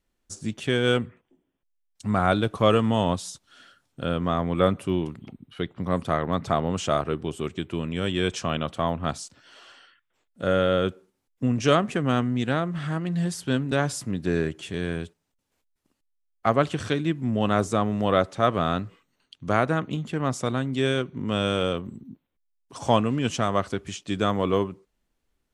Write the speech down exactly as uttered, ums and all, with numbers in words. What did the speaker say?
نزدیک محل کار ماست. معمولا تو فکر میکنم تقریبا تمام شهرهای بزرگ دنیا یه چاینا تاون هست. اونجا هم که من میرم همین حس بهم دست میده که اول که خیلی منظم و مرتبن، بعدم این که مثلا یه خانومی رو چند وقت پیش دیدم، حالا